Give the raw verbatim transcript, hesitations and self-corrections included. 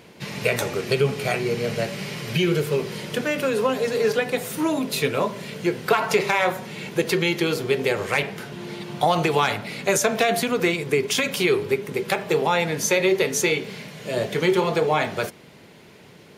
They're no good. They don't carry any of that beautiful. Tomato is one is, is like a fruit, you know. You've got to have the tomatoes when they're ripe on the wine. And sometimes, you know, they, they trick you. They, they cut the wine and set it and say uh, tomato on the wine. But